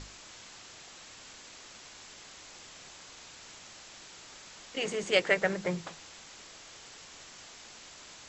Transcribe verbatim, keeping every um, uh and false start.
Sí, sí, sí, exactamente.